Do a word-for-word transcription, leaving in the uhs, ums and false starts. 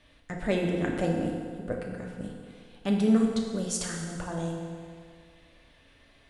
I pray you do not thank me, you broken grove me, and do not waste time in parleying.